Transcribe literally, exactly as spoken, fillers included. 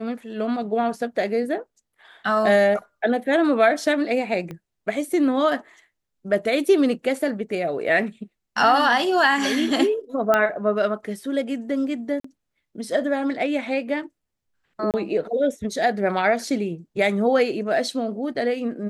يومين في اللي هم الجمعة والسبت اجازة. اه. آه انا فعلا ما بعرفش اعمل اي حاجة. بحس ان هو بتعتي من الكسل بتاعه يعني. اه. ايوه. حقيقي ببقى ببقى مكسولة جدا جدا، مش قادرة اعمل اي حاجة. اه. وخلاص مش قادرة، معرفش ليه يعني. هو يبقاش موجود الاقي